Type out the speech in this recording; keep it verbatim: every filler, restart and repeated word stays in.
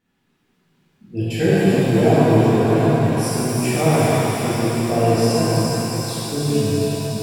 The church and grounds around it seem charged with its body-sense explosions.